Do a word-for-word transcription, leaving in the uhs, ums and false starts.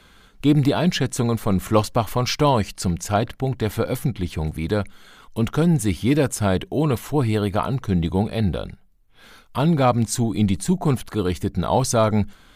geben die Einschätzungen von Floßbach von Storch zum Zeitpunkt der Veröffentlichung wieder und können sich jederzeit ohne vorherige Ankündigung ändern. Angaben zu in die Zukunft gerichteten Aussagen